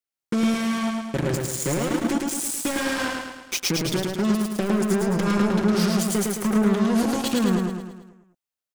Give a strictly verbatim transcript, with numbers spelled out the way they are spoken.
Розсердився, що я тут розбавлюся з королівним.